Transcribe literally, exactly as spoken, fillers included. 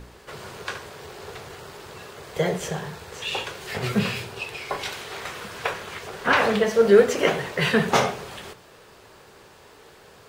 Dead silence. All right, I guess we'll do it together.